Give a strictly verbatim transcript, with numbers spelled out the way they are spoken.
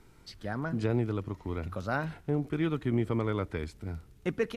Si chiama? Gianni della Procura. Che cos'ha? È un periodo che mi fa male la testa. E perché